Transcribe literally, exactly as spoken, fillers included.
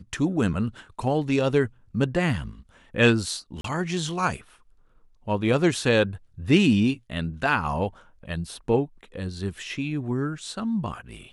Two women called the other Madame, as large as life, while the other said thee and thou, and spoke as if she were somebody.